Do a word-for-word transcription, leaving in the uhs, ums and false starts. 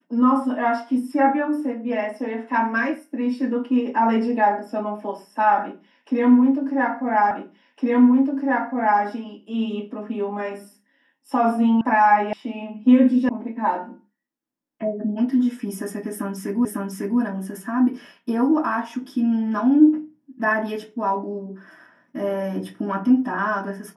Nossa, eu acho que se a Beyoncé viesse, eu ia ficar mais triste do que a Lady Gaga se eu não fosse, sabe? Queria muito criar coragem, queria muito criar coragem e ir pro Rio, mas sozinha, praia, Rio de Janeiro é complicado. É muito difícil essa questão de segu- questão de segurança, sabe? Eu acho que não daria, tipo, algo, é, tipo, um atentado, essas